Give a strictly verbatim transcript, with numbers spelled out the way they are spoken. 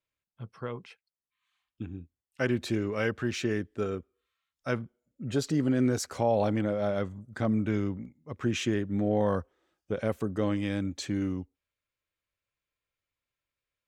approach. Mm-hmm. I do too. I appreciate the, I've just even in this call, I mean, I, I've come to appreciate more the effort going into